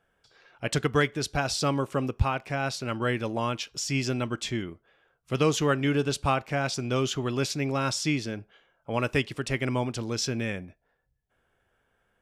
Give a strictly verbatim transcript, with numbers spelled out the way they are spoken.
I took a break this past summer from the podcast, and I'm ready to launch season number two. For those who are new to this podcast and those who were listening last season, I want to thank you for taking a moment to listen in.